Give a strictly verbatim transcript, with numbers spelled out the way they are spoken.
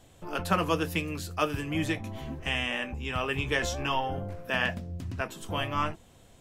a ton of other things other than music, and you know, letting you guys know that that's what's going on.